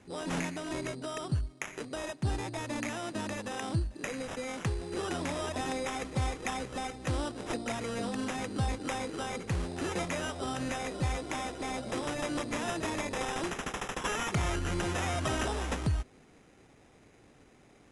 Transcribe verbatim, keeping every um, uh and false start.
One step and let it go. You better put it down, down, down, down. Let me say, you the one I like, like, like, like. Go put your body on my, my, my, my. Put it up all night, like, like, like. Go let me down, down, down. I got you, baby.